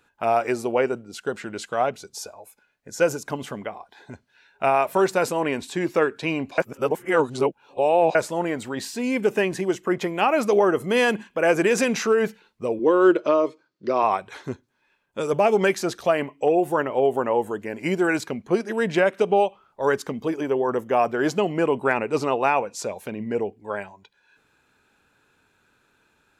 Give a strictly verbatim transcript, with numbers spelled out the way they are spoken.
uh, is the way that the Scripture describes itself. It says it comes from God. Uh, First Thessalonians two thirteen, all Thessalonians received the things he was preaching, not as the word of men, but as it is in truth, the word of God. The Bible makes this claim over and over and over again. Either it is completely rejectable or it's completely the word of God. There is no middle ground. It doesn't allow itself any middle ground.